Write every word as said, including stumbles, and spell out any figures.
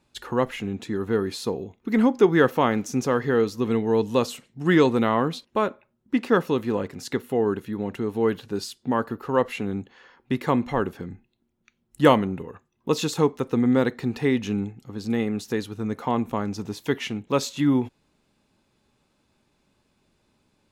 corruption into your very soul. We can hope that we are fine, since our heroes live in a world less real than ours, but be careful if you like, and skip forward if you want to avoid this mark of corruption and become part of him. Yamendor. Let's just hope that the mimetic contagion of his name stays within the confines of this fiction, lest you